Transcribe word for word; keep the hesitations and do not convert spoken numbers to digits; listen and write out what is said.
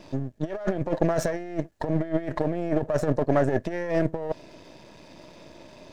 llevarme un poco más ahí, convivir conmigo, pasar un poco más de tiempo.